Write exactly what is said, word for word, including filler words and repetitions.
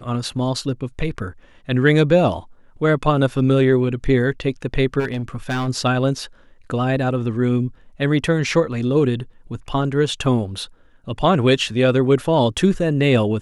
on a small slip of paper and ring a bell, whereupon a familiar would appear, take the paper in profound silence, glide out of the room, and return shortly loaded with ponderous tomes, upon which the other would fall tooth and nail with